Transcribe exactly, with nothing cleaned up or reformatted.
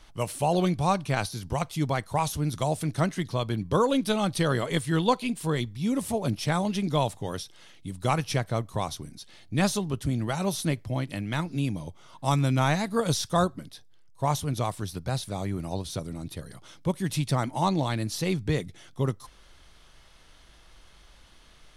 The following podcast is brought to you by Crosswinds Golf and Country Club in Burlington, Ontario. If you're looking for a beautiful and challenging golf course, you've got to check out Crosswinds. Nestled between Rattlesnake Point and Mount Nemo on the Niagara Escarpment, Crosswinds offers the best value in all of Southern Ontario. Book your tee time online and save big. Go to